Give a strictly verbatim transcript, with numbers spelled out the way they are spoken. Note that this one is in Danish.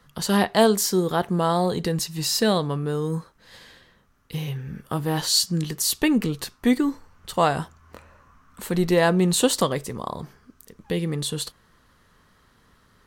Og så har jeg altid ret meget identificeret mig med øhm, at være sådan lidt spinkelt bygget, tror jeg. Fordi det er min søster rigtig meget. Begge mine søstre.